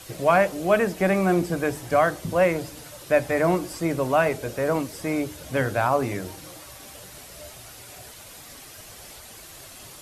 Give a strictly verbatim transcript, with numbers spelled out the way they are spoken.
Why, what is getting them to this dark place that they don't see the light, that they don't see their value?